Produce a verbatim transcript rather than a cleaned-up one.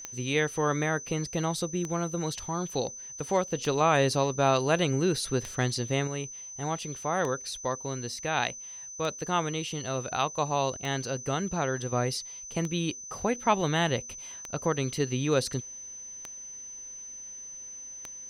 The year for Americans can also be one of the most harmful. The fourth of July is all about letting loose with friends and family and watching fireworks sparkle in the sky. But the combination of alcohol and a gunpowder device can be quite problematic, according to the U S Con-